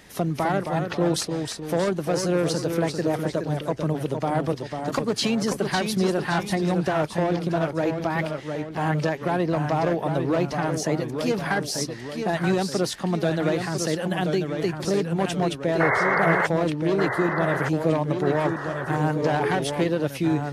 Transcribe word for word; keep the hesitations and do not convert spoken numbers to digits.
Van Barrett went close for the visitors, a deflected effort that went up and over the bar. But a couple of changes that Harps made at half-time. Young Dara Coyle came in at right back, and uh, Grady Lombardo on the right-hand side. It gave Harps uh, new impetus coming down the right-hand side, and, and they, they played much, much better. Dara Coyle really good whenever he got on the ball, and uh, Harps created a few